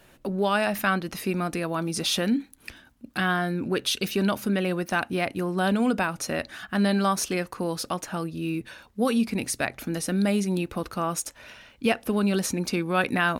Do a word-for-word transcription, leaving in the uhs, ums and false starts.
why I founded the Female D I Y Musician, and which, if you're not familiar with that yet, you'll learn all about it. And then lastly, of course, I'll tell you what you can expect from this amazing new podcast. Yep, the one you're listening to right now.